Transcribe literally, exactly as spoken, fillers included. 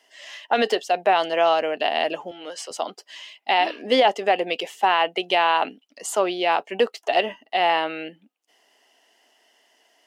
ja, men typ så här bönrör eller, eller hummus och sånt. Eh, vi äter väldigt mycket färdiga sojaprodukter. Eh,